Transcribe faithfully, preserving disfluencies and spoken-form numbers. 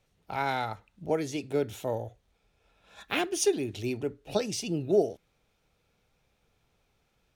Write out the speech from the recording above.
Ah, what is it good for? Absolutely replacing war.